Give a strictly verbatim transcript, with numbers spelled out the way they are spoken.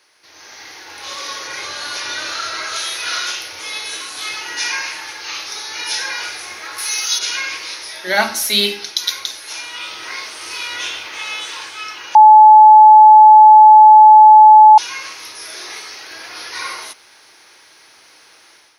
Roxy.